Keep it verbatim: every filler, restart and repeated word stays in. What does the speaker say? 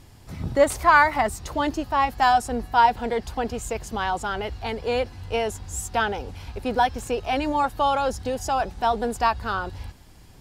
This car has twenty-five thousand five hundred twenty-six miles on it, and it is stunning. If you'd like to see any more photos, do so at feldmans dot com.